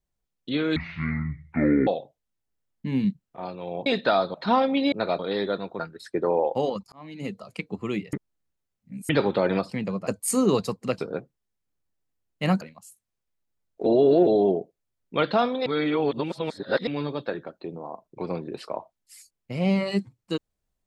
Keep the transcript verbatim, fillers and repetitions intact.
友人と、うん。あの、ターミネーターのターミネーターの映画の子なんですけど、おー、ターミネーター。結構古いです。見たことあります？見たことある。ツーをちょっとだけ。え、なんかあります。おー。まあ、ターミネーター用、どもそも大物語かっていうのはご存知ですか？えーっと、